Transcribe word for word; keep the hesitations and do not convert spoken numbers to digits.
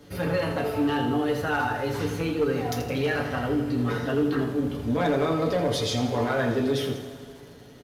Ferrer hasta el final, ¿no? Esa, ese sello de, de pelear hasta, la última, hasta el último punto. Bueno, no, no tengo obsesión por nada, intento disfrutar.